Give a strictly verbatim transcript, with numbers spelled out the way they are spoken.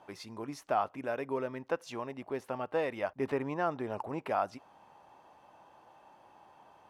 ai singoli stati la regolamentazione di questa materia, determinando in alcuni casi